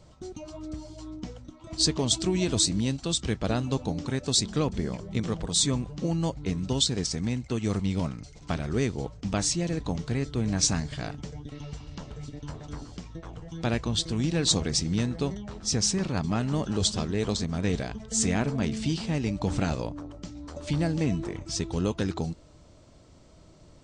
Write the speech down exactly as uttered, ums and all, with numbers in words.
Se construye los cimientos preparando concreto ciclópeo en proporción uno en doce de cemento y hormigón, para luego vaciar el concreto en la zanja. Para construir el sobrecimiento, se aserra a mano los tableros de madera, se arma y fija el encofrado. Finalmente, se coloca el concreto